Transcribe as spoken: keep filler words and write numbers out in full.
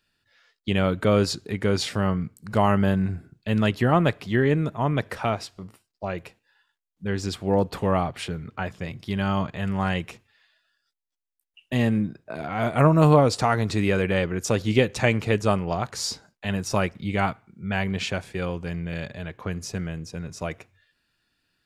you know, it goes it goes from Garmin, and like you're on the you're in on the cusp of like there's this world tour option, I think, you know, and like and I, I don't know who I was talking to the other day, but it's like you get ten kids on Lux, and it's like you got Magnus Sheffield and uh, and a Quinn Simmons, and it's like